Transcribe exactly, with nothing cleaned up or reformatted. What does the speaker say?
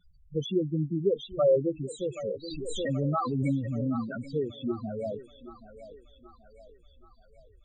But she has been bewitched by a wicked sorceress, and will not redeem her name until she is my wife.